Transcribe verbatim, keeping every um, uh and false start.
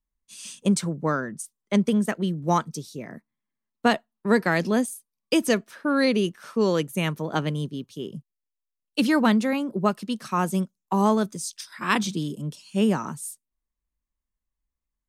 into words and things that we want to hear. But regardless, it's a pretty cool example of an E V P. If you're wondering what could be causing all of this tragedy and chaos,